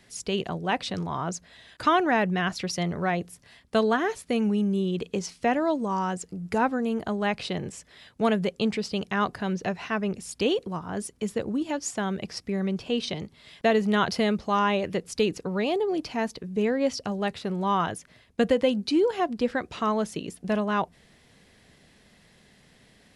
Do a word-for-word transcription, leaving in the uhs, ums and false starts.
state election laws. Conrad Masterson writes, "The last thing we need is federal laws governing elections. One of the interesting outcomes of having state laws is that we have some experimentation. That is not to imply that states randomly test various election laws, but that they do have different policies that allow